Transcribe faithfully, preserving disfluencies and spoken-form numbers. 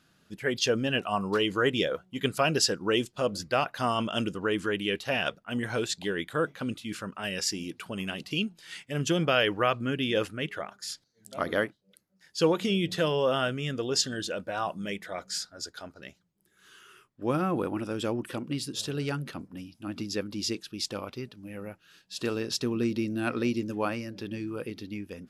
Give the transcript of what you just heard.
The Trade Show Minute on Rave Radio. You can find us at rave pubs dot com under the Rave Radio tab. I'm your host, Gary Kirk, coming to you from I S E twenty nineteen, and I'm joined by Rob Moody of Matrox. Hi, Gary. So what can you tell uh, me and the listeners about Matrox as a company? Well, we're one of those old companies that's still a young company. nineteen seventy-six we started, and we're uh, still uh, still leading uh, leading the way into new uh, into new ventures.